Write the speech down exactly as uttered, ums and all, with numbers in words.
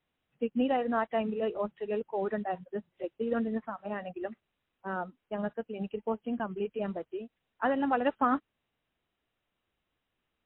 സിഡ്നിയിലായിരുന്നു ആ ടൈമിൽ ഓസ്ട്രേലിയയിൽ കോവിഡ് ഉണ്ടായിരുന്നത്. ചെക്ക് ചെയ്തുകൊണ്ടിരുന്ന സമയമാണെങ്കിലും ഞങ്ങൾക്ക് ക്ലിനിക്കൽ പോസ്റ്റിംഗ് കംപ്ലീറ്റ് ചെയ്യാൻ പറ്റി. അതെല്ലാം വളരെ ഫാസ്റ്റ്